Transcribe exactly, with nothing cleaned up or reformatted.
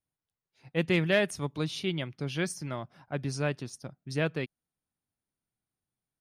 Это является воплощением торжественного обязательства, взятое